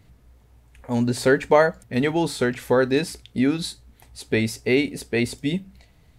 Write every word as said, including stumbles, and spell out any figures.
on the search bar, and you will search for this use space A space P,